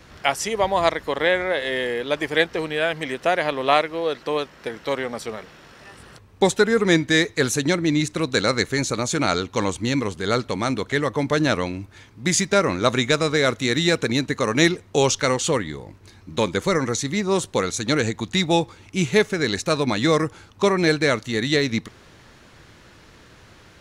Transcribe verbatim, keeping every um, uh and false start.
Así vamos a recorrer eh, las diferentes unidades militares a lo largo de todo el territorio nacional. Posteriormente, el señor ministro de la Defensa Nacional, con los miembros del alto mando que lo acompañaron, visitaron la Brigada de Artillería Teniente Coronel Óscar Osorio, donde fueron recibidos por el señor Ejecutivo y Jefe del Estado Mayor, Coronel de Artillería y Diplomático.